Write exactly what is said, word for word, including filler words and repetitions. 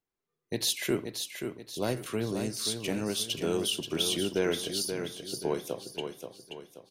It's true, it's true. It's life really is generous to those who pursue their destiny, the boy thought.